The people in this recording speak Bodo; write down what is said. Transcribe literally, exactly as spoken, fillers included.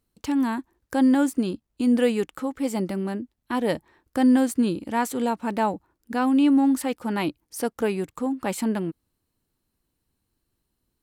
बिथाङा कन्नौजनि इन्द्रयुधखौ फेजेनदोंमोन आरो कन्नौजनि राजउलाफादाव गावनि मुं सायख'नाय चक्रयुधखौ गायसनदोंमोन।